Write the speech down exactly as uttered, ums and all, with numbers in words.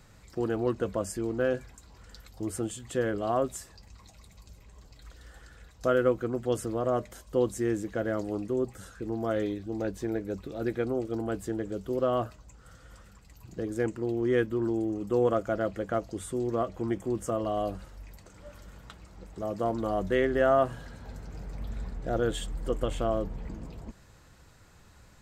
pune multă pasiune, cum sunt și ceilalți. Pare rău că nu pot să vă arat toți iezii care am vândut, că nu mai, nu mai țin legătura, adică nu, că nu mai țin legătura. De exemplu, iedul lui Dora care a plecat cu sura, cu micuța la, la doamna Adelia, iarăși tot așa